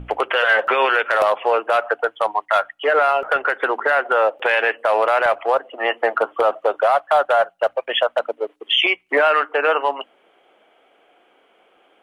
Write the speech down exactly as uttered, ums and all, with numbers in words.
făcute găurile care au fost date pentru a monta schela. Încă se lucrează pe restaurarea porții, nu este încă gata, dar se apropie și asta către sfârșit. Iar ulterior vom